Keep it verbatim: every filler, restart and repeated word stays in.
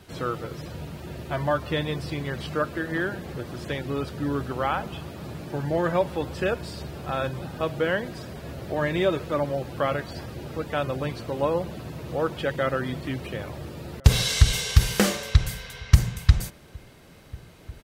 service. I'm Mark Kenyon, Senior Instructor here with the Saint Louis Guru Garage. For more helpful tips on hub bearings or any other Federal-Mogul products, click on the links below or check out our YouTube channel.